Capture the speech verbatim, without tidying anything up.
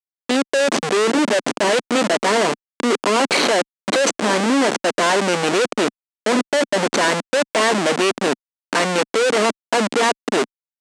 Daily website ने बताया कि आठ शख्स जो स्थानीय अस्पताल में मिले थे उन पर पहचान के टैग लगे थे, अन्य तेरह अज्ञात थे।